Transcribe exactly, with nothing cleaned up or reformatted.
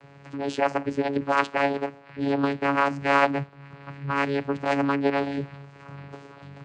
Deixa essa piscina de plástico ainda, minha mãe tá rasgada, Maria por toda maneira aí.